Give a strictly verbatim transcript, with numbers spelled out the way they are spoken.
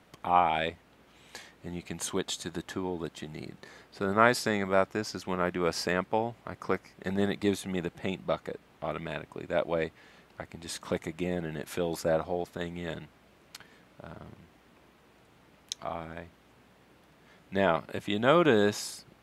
I, and you can switch to the tool that you need. So the nice thing about this is when I do a sample, I click and then it gives me the paint bucket automatically. That way I can just click again and it fills that whole thing in. Um, I. Now if you notice